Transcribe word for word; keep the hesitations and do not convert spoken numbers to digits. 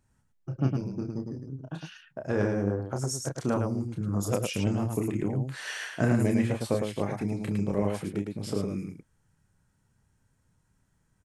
آه، حاسس أكلة ممكن ما أزهقش منها كل يوم. أنا بما إني شخص عايش لوحدي، ممكن نروح في البيت مثلا.